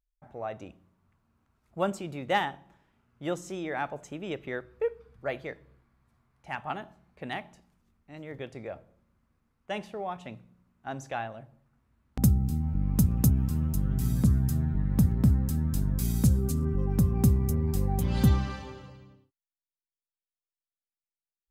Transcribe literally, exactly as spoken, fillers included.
Apple I D. Once you do that, you'll see your Apple T V appear boop, right here. Tap on it, connect, and you're good to go. Thanks for watching. I'm Skylar.